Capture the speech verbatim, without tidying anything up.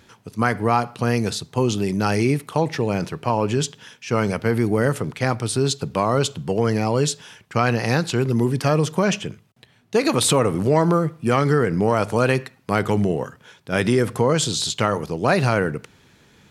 with Mike Rott playing a supposedly naive cultural anthropologist, showing up everywhere from campuses to bars to bowling alleys, trying to answer the movie title's question. Think of a sort of warmer, younger, and more athletic Michael Moore. The idea, of course, is to start with a lighthearted